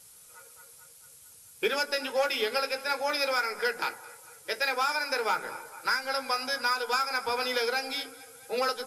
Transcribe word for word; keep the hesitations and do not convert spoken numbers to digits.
இருபத்தஞ்சு கோடி எங்களுக்கு எத்தனை கோடி தருவார்கள் கேட்டால் எத்தனை வாகனம் தருவார்கள்? நாங்களும் வந்து நாலு வாகன பவனியில இறங்கி உங்களுக்கு